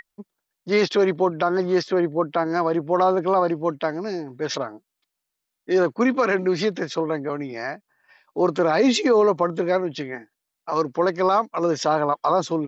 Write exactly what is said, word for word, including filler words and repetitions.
GST வரி போட்டாங்க, GST வரி போட்டாங்க, வரி போடாததுக்கெல்லாம் வரி போட்டாங்கன்னு பேசுறாங்க. இதுல குறிப்பா ரெண்டு விஷயத்தை சொல்றேன் கவனிங்க. ஒருத்தர் ஐசியூவில் படுத்திருக்காருன்னு வச்சுங்க, அவர் பிழைக்கலாம் அல்லது சாகலாம், அதான் சொல்